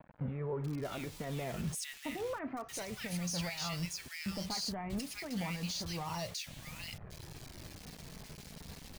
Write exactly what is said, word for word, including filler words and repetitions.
you or you to understand them. I think my frustration is around the fact that I initially wanted to write